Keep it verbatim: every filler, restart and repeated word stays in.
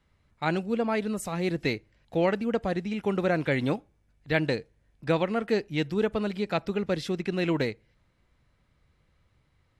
അനുകൂലമായിരുന്ന സാഹചര്യത്തെ കോടതിയുടെ പരിധിയിൽ കൊണ്ടുവരാൻ കഴിഞ്ഞോ? രണ്ട്, ഗവർണർക്ക് യെദ്യൂരപ്പ നൽകിയ കത്തുകൾ പരിശോധിക്കുന്നതിലൂടെ